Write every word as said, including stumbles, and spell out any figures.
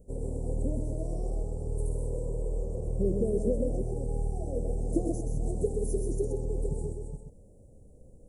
Here goes